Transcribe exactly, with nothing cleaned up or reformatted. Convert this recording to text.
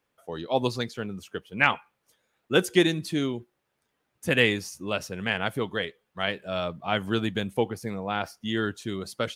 for you. All those links are in the description. Now, let's get into today's lesson. Man, I feel great, right? Uh, I've really been focusing the last year or two, especially